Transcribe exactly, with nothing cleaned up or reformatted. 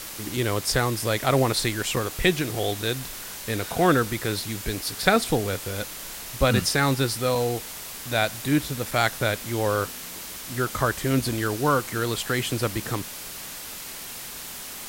you know, it sounds like, I don't want to say you're sort of pigeonholed in a corner because you've been successful with it, but mm. it sounds as though that due to the fact that your your cartoons and your work, your illustrations have become